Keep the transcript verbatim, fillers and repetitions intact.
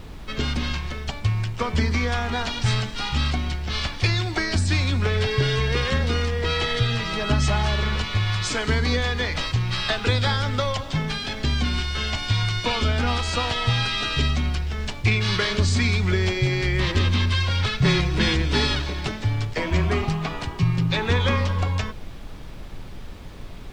Cotidianas, invisibles, y el azar se me viene enredando, poderoso, invencible.